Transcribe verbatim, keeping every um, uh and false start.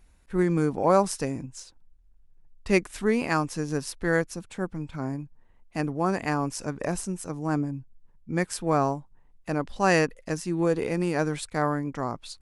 To remove oil stains, take three ounces of spirits of turpentine and one ounce of essence of lemon, mix well, and apply it as you would any other scouring drops.